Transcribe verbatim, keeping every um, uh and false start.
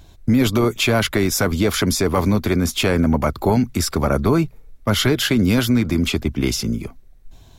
Между чашкой с въевшимся во внутренность чайным ободком и сковородой, пошедшей нежной дымчатой плесенью.